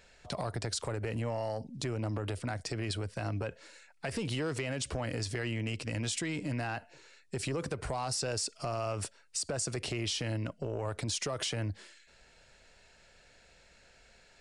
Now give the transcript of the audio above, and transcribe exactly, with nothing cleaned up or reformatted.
to architects quite a bit, and you all do a number of different activities with them. But I think your vantage point is very unique in the industry in that if you look at the process of specification or construction,